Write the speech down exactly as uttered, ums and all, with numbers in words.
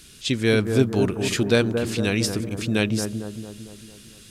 Właściwie wybór siódemki finalistów i finalistów